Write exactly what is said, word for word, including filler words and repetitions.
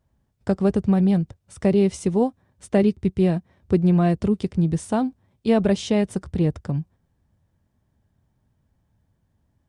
Как в этот момент, скорее всего, старик Пипеа поднимает руки к небесам и обращается к предкам.